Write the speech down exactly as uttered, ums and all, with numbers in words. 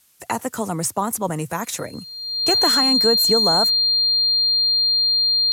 ethical and responsible manufacturing. Get the high-end goods you'll love